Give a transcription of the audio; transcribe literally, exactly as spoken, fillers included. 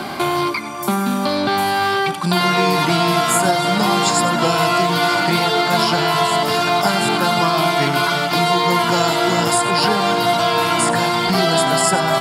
Уткнули лица в ночь солдаты, крепко сжав автоматы, и в уголках глаз уже скопилась роса.